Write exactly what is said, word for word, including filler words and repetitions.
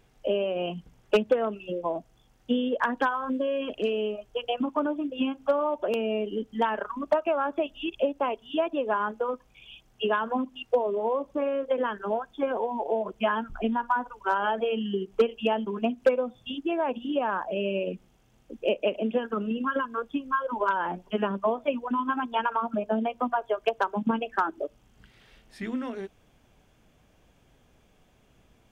eh, este domingo. Y hasta donde eh, tenemos conocimiento, eh, la ruta que va a seguir estaría llegando, digamos, tipo doce de la noche o, o ya en la madrugada del, del día lunes, pero sí llegaría eh, entre el domingo a la noche y madrugada, entre las doce y una de la mañana más o menos, es la información que estamos manejando. Si uno... Eh...